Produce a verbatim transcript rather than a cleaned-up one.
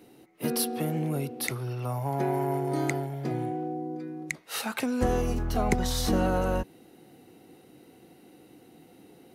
It's been way too long. If I could lay down beside